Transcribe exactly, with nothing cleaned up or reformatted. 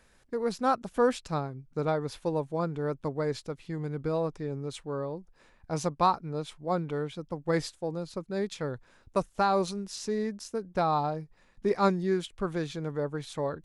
It was not the first time that I was full of wonder at the waste of human ability in this world, as a botanist wonders at the wastefulness of nature, the thousand seeds that die, the unused provision of every sort,